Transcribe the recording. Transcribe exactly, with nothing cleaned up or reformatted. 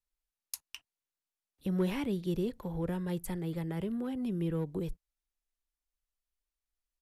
ĩmwe harĩ igĩrĩ kũhũra maita na igana rĩmwe nĩ mĩrongo ĩtatũ.